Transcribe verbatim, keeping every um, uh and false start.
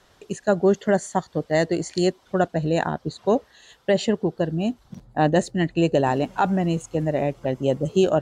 इसका गोश्त थोड़ा सख्त होता है, तो इसलिए थोड़ा पहले आप इसको प्रेशर कुकर में दस मिनट के लिए गला लें। अब मैंने इसके अंदर ऐड कर दिया दही और